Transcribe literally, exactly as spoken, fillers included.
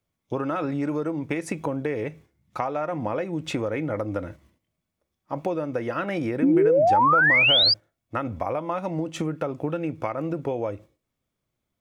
ஒரு நாள் இருவரும் பேசிக்கொண்டே காலார மலை உச்சி வரை நடந்தன. அப்போது அந்த யானை எறும்பிடம் ஜம்பமாக, நான் பலமாக மூச்சு விட்டால் கூட நீ பறந்து போவாய்.